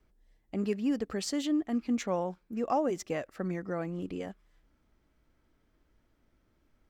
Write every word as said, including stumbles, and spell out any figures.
and give you the precision and control you always get from your growing media.